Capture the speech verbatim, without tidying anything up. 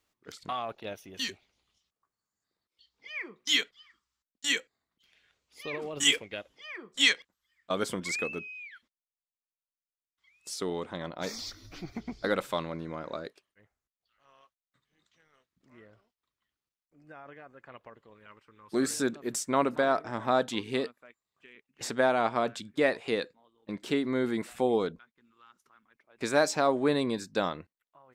Oh, okay, I see, I see. Yeah. Yeah. So what does yeah. this one got? Yeah. Oh, this one just got the sword. Hang on, I I got a fun one you might like. Yeah. No, I got the kind of particle in the arbiter nose. Lucid, it's not about how hard you hit. It's about how hard you get hit and keep moving forward. Because that's how winning is done.